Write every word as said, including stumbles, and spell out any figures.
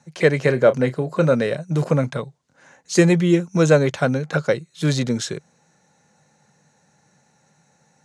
खेर खेर गाबनायखौ खोनानाया दुखुनांथाव। जेन' बियो मोजाङै थानो थाखाय जुजिदोंसो।